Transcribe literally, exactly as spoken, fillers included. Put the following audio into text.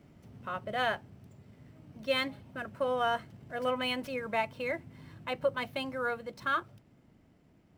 pop it up. Again, I'm going to pull uh, our little man's ear back here. I put my finger over the top,